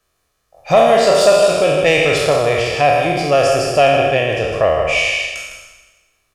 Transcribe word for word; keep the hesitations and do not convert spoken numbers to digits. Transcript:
Hundreds of subsequent papers published have utilized this time-dependent approach.